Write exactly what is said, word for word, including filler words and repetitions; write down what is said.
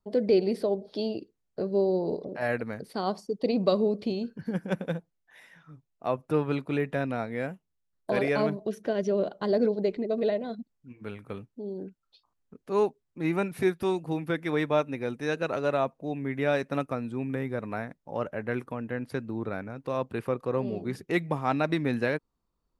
तो daily soap की वो एड में। साफ सुथरी बहू थी। अब तो बिल्कुल ही टर्न आ गया और करियर में। अब उसका जो अलग रूप देखने को मिला है ना। बिल्कुल। हम्म। तो इवन फिर तो घूम फिर के वही बात निकलती है, अगर अगर आपको मीडिया इतना कंज्यूम नहीं करना है और एडल्ट कंटेंट से दूर रहना है तो आप प्रेफर करो हम्म। मूवीज, एक बहाना भी मिल जाएगा